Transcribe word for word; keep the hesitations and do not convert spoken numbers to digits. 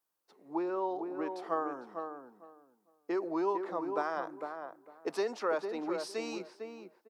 will, will return. return. It will, it come, will back. come back. It's interesting. It's interesting. We see